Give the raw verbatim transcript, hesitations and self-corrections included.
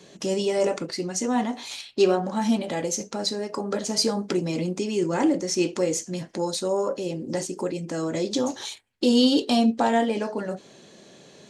qué día de la próxima semana y vamos a generar ese espacio de conversación primero individual, es decir, pues mi esposo, eh, la psicoorientadora y yo, y en paralelo con los